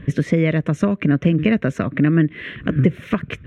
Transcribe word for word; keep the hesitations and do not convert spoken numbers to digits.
att säga rätta sakerna och tänka rätta sakerna, men att de facto